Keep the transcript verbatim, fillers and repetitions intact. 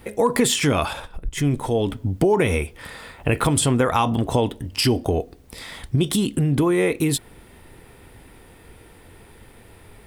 Orchestra, a tune called Bore, and it comes from their album called Joko. Miki Ndoye is